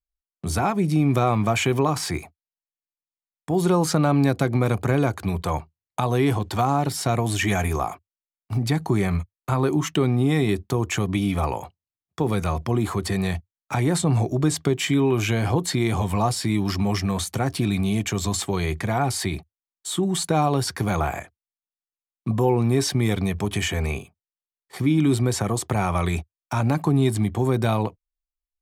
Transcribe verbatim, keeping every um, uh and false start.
Závidím vám vaše vlasy. Pozrel sa na mňa takmer preľaknuto, ale jeho tvár sa rozžiarila. Ďakujem, ale už to nie je to, čo bývalo, povedal polichotene a ja som ho ubezpečil, že hoci jeho vlasy už možno stratili niečo zo svojej krásy, sú stále skvelé. Bol nesmierne potešený. Chvíľu sme sa rozprávali a nakoniec mi povedal: